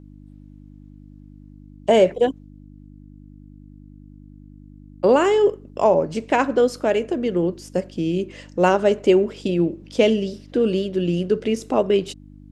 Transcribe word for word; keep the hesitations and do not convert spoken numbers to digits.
É, pra- lá eu, ó, de carro dá uns quarenta minutos daqui. Lá vai ter um rio que é lindo, lindo, lindo, principalmente.